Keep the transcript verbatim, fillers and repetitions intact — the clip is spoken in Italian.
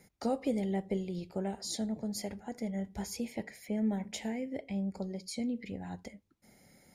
Copie della pellicola sono conservate nel Pacific Film Archive e in collezioni private.